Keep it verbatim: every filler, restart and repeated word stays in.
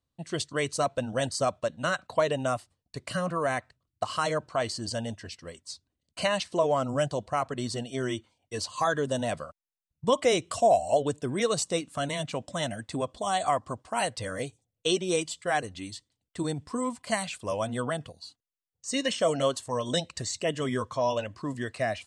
interest rates up and rents up, but not quite enough to counteract the higher prices and interest rates. Cash flow on rental properties in Erie is harder than ever. Book a call with the Real Estate Financial Planner to apply our proprietary eighty-eight strategies to improve cash flow on your rentals. See the show notes for a link to schedule your call and improve your cash